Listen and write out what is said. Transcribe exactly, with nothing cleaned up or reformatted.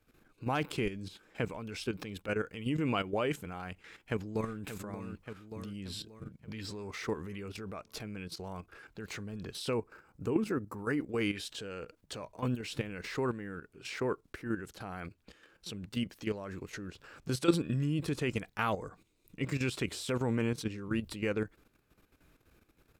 my kids have understood things better, and even my wife and I have learned have from learned, have learned, these have learned. these little short videos. They're about ten minutes long. They're tremendous. So those are great ways to to understand in a short, short period of time some deep theological truths. This doesn't need to take an hour. It could just take several minutes as you read together.